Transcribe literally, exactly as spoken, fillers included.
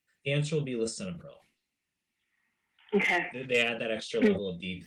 The answer will be lisinopril. Okay. They add that extra level of deep